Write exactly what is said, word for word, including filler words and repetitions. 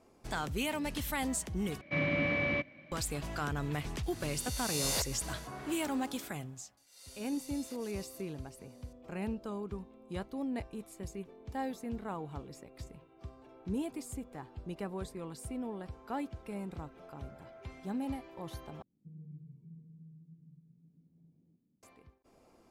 Tää on Vierumäki Friends nyt. Asiakkaanamme upeista tarjouksista. Vierumäki Friends. Ensin sulje silmäsi, rentoudu ja tunne itsesi täysin rauhalliseksi. Mieti sitä, mikä voisi olla sinulle kaikkein rakkainta ja mene ostamaan.